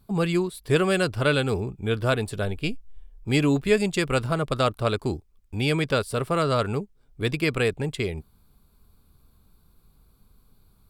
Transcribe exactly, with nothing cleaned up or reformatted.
మరియు స్థిరమైన ధరలను నిర్ధారించడానికి మీరు ఉపయోగించే ప్రధాన పదార్థాలకు నియమిత సరఫరాదారును వెదికే ప్రయత్నం చేయండి.